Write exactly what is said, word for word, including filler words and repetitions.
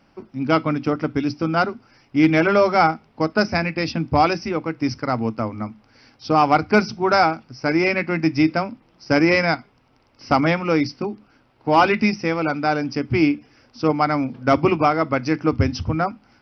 ఇంకా కొన్ని చోట్ల పిలుస్తున్నారు. ఈ నెలలోగా కొత్త శానిటేషన్ పాలసీ ఒకటి తీసుకురాబోతా ఉన్నాం. సో ఆ వర్కర్స్ కూడా సరి అయినటువంటి జీతం సరి అయిన సమయంలో ఇస్తూ క్వాలిటీ సేవలు అందాలని చెప్పి సో మనం డబ్బులు బాగా బడ్జెట్లో పెంచుకున్నాం.